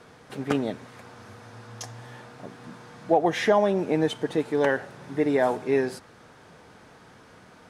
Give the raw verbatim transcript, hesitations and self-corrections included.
convenient. What we're showing in this particular video is